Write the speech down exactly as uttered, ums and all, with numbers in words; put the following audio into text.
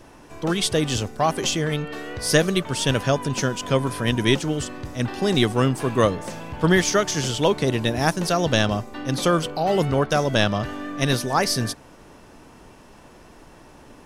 Three stages of profit sharing, seventy percent of health insurance covered for individuals, and plenty of room for growth. Premier Structures is located in Athens, Alabama, and serves all of North Alabama and is licensed